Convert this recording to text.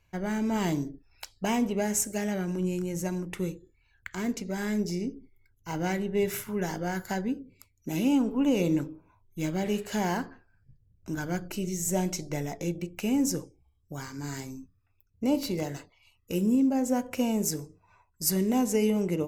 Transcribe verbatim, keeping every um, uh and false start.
ab'amaanyi bangi baasigala bamunyeenyeza mutwe anti bangi abaali beefuula abaakabi naye engule eno yabaleka nga bakkiriza nti ddala Eddy Kenzo w'amaanyi. N'ekirala ennyimba za Kenzo zonna zeeyongera